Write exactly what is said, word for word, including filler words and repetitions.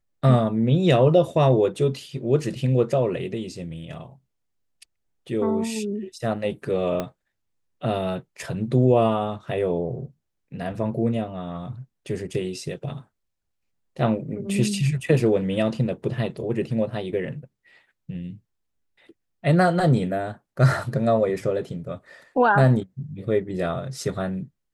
啊，民谣的话，我就听，我只听过赵雷的一些民谣，就是哦，像那个呃成都啊，还有南方姑娘啊，就是这一些吧。但嗯确其实嗯，确实我民谣听的不太多，我只听过他一个人的。嗯，哎，那那你呢？刚刚刚我也说了挺多，那哇，你你会比较喜欢？